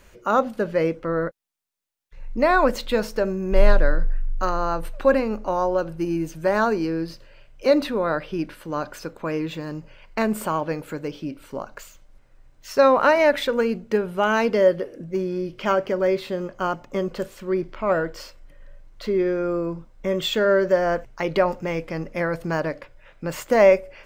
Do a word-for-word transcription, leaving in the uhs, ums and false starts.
of the vapor. Now it's just a matter of putting all of these values into our heat flux equation and solving for the heat flux. So I actually divided the calculation up into three parts to ensure that I don't make an arithmetic mistake.